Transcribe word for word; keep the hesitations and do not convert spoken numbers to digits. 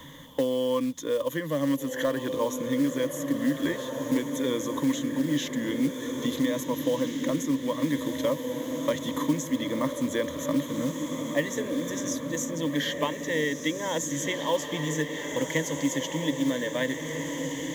Und äh, auf jeden Fall haben wir uns jetzt gerade hier draußen hingesetzt, gemütlich, mit äh, so komischen Gummistühlen, die ich mir erstmal vorhin ganz in Ruhe angeguckt habe, weil ich die Kunst, wie die gemacht sind, sehr interessant finde. Also das, sind, das, ist, das sind so gespannte Dinger, also die sehen aus wie diese, oh, du kennst doch diese Stühle, die mal eine Weile